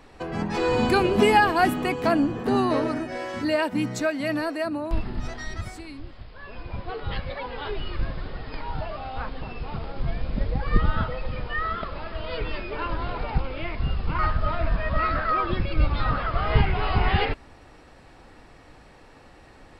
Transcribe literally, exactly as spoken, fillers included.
Que un día a este cantor le has dicho llena de amor. Sí.